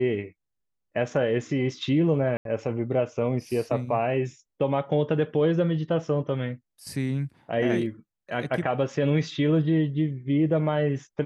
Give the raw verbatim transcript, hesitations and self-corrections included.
essa, esse estilo, né? Essa vibração em si, essa Sim. paz, tomar conta depois da meditação também. Sim. Aí é, a, é que... acaba sendo um estilo de, de vida mais